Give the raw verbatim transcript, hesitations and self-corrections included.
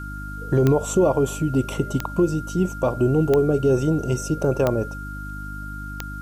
Le morceau a reçu des critiques positives par de nombreux magazines et sites internet.